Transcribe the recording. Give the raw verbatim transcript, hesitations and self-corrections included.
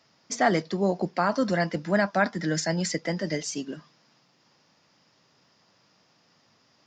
Esta le tuvo ocupado durante buena parte de los años setenta del siglo.